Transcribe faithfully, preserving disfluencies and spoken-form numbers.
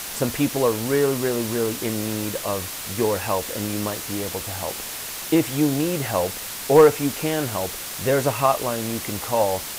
Some people are really, really, really in need of your help, and you might be able to help. If you need help, or if you can help, there's a hotline you can call